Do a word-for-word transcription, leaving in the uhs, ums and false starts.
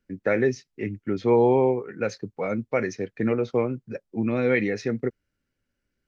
mentales, e incluso las que puedan parecer que no lo son, la- uno debería siempre